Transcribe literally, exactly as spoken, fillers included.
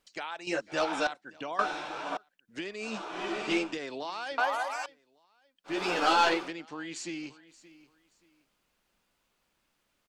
Scotty at Devils After Dark. Vinny, Game Day Live. Vinny and I, Vinny Parisi.